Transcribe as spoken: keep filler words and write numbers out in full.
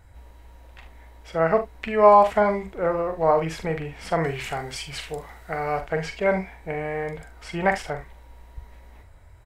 So I hope you all found, uh, well, at least maybe some of you found this useful. Uh, thanks again, and see you next time.